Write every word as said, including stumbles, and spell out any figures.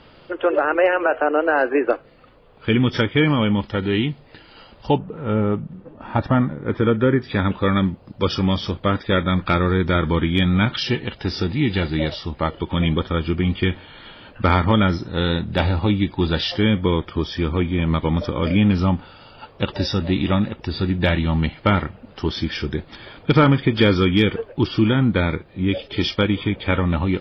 همچنین و همه هموطنان عزیزم. خیلی متشکرم آقای مبتدایی. خب حتما اطلاع دارید که همکارانم با شما صحبت کردن، قراره درباره نقش اقتصادی جزایر صحبت بکنیم با توجه به اینکه به هر حال از دهه‌های گذشته با توصیه‌های مقامات عالی نظام اقتصاد ایران اقتصادی دریامحور توصیف شده. بفرمایید که جزایر اصولاً در یک کشوری که کرانه‌های